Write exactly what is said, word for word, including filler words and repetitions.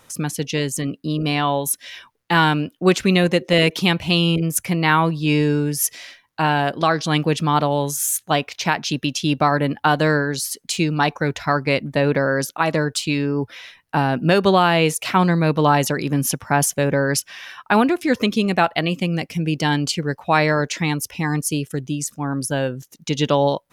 messages and emails, um, which we know that the campaigns can now use uh, large language models like ChatGPT, Bard, and others to micro-target voters, either to uh, mobilize, counter-mobilize, or even suppress voters. I wonder if you're thinking about anything that can be done to require transparency for these forms of digital